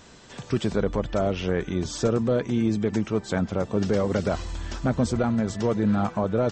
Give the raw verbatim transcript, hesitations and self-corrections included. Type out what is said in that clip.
Čućete reportaže iz Srba i izbjegličkog centra kod Beograda. Nakon sedamnaest godina od rata